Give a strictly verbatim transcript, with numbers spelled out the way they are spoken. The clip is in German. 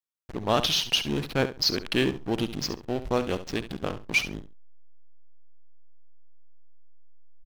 diplomatischen Schwierigkeiten zu entgehen, wurde dieser Vorfall jahrzehntelang verschwiegen.